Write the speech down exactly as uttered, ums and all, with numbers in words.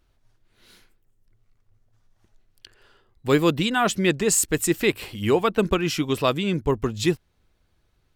Vojvodina është mjedis specifik, jo vetëm për ish Jugosllavinë, por për gjithë